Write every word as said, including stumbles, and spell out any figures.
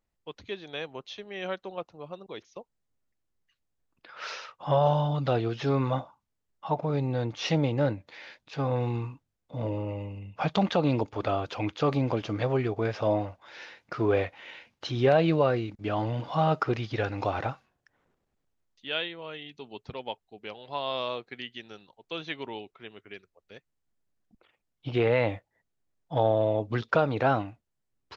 어떻게 지내? 뭐 취미 활동 같은 거 하는 거 있어? 아, 나 요즘 하- 하고 있는 취미는 좀, 어, 활동적인 것보다 정적인 걸 좀 해보려고 해서 그 외 디아이와이 명화 그리기라는 거 알아? 디아이와이도 못 들어봤고 명화 그리기는 어떤 식으로 그림을 그리는 건데? 이게, 어, 물감이랑